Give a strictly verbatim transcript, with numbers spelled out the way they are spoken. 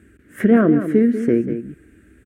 Framfusig.